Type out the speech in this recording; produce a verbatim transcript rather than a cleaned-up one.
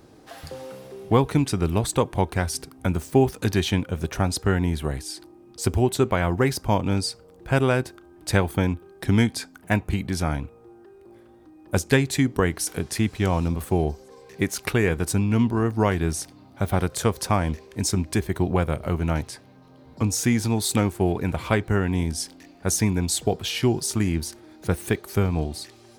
Welcome to the Lost Dot Podcast and the fourth edition of the Trans-Pyrenees race, supported by our race partners Pedaled, Tailfin, Komoot and Peak Design. As day two breaks at T P R number four, it's clear that a number of riders have had a tough time in some difficult weather overnight. Unseasonal snowfall in the High Pyrenees has seen them swap short sleeves for thick thermals,